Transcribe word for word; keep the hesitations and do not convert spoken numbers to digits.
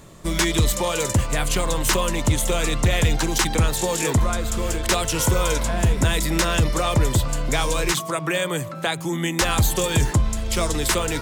Увидел спойлер, я в черном сонике, сторителлинг, русский трансфодинг. Кто что стоит, найди nine problems. Говоришь проблемы, так у меня стоит. Черный соник,